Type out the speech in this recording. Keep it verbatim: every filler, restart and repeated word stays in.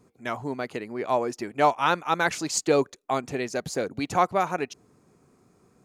No, who am I kidding? We always do. No, I'm I'm actually stoked on today's episode. We talk about how to